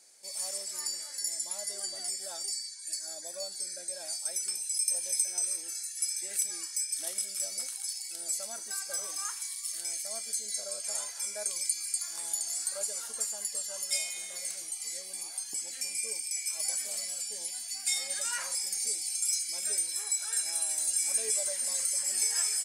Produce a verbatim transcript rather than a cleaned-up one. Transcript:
ఆ రోజు మహాదేవ మందిర్లో భగవంతుని దగ్గర ఐదు ప్రదర్శనలు చేసి నైవేద్యము సమర్పిస్తారు. సమర్పించిన తర్వాత అందరూ ప్రజలు సుఖ సంతోషాలుగా ఉండాలని దేవుని మొక్కుంటూ ఆ బసవన్నకు నైవేద్యం సమర్పించి మళ్ళీ అలై బలై కార్యక్రమాన్ని